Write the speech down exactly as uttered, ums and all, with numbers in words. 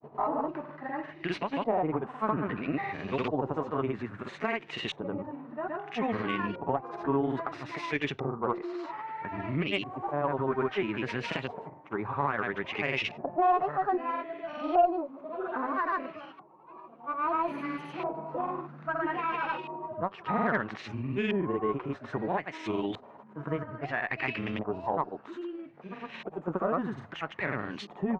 Starting with funding and all the facilities of the state system, children in black schools are slow to progress, and many fail to achieve a satisfactory higher education. Much parents move their kids to white schools for their better academic results. But for those such parents, two